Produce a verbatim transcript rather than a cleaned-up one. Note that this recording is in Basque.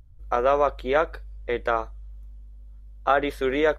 adabakiak eta hari zuriak